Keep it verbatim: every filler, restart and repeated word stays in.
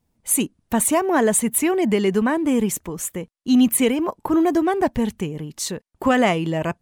Sì, passiamo alla sezione delle domande e risposte. Inizieremo con una domanda per te, Rich. Qual è il rapporto